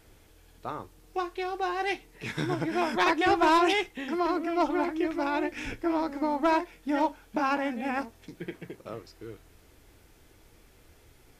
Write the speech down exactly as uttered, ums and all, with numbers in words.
Damn. Rock your body. Come on, come on, rock your body. Come on, come on, rock your body. Come on, come on, rock your body now. That was good.